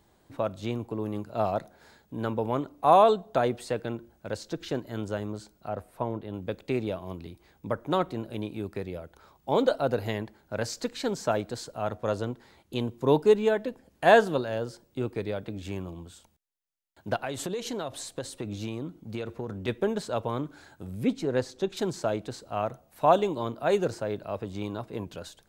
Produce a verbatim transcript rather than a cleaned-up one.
for gene cloning are: number one, all type second restriction enzymes are found in bacteria only, but not in any eukaryote. On the other hand, restriction sites are present in prokaryotic as well as eukaryotic genomes. The isolation of specific gene therefore depends upon which restriction sites are falling on either side of a gene of interest.